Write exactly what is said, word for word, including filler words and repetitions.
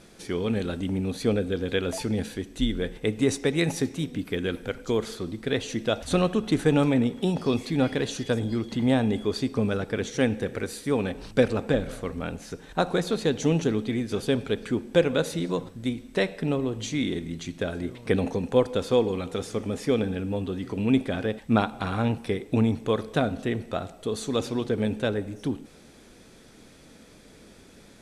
La diminuzione delle relazioni affettive e di esperienze tipiche del percorso di crescita sono tutti fenomeni in continua crescita negli ultimi anni, così come la crescente pressione per la performance. A questo si aggiunge l'utilizzo sempre più pervasivo di tecnologie digitali, che non comporta solo una trasformazione nel modo di comunicare, ma ha anche un importante impatto sulla salute mentale di tutti.